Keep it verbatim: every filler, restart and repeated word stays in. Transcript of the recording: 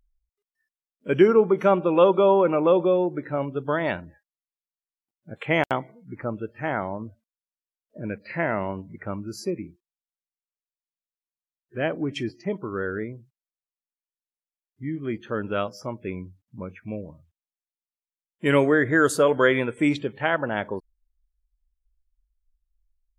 A doodle becomes a logo, and a logo becomes a brand. A camp becomes a town, and a town becomes a city. That which is temporary usually turns out something much more. You know, we're here celebrating the Feast of Tabernacles.